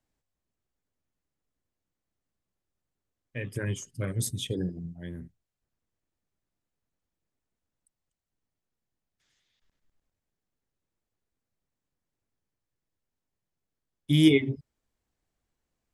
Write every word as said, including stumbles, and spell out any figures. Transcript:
Evet yani şu tarafı seçelim. Aynen. İyi.